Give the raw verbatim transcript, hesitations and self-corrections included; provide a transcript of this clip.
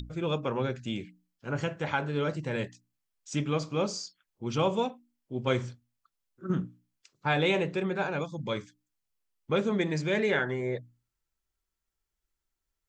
في لغات برمجه كتير. انا خدت لحد دلوقتي ثلاثه: سي بلس بلس وجافا وبايثون. حاليا الترم ده انا باخد بايثون. بايثون بالنسبه لي يعني